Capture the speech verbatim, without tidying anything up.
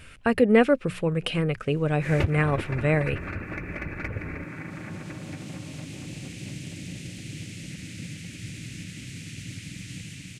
I could never perform mechanically what I heard now from Very.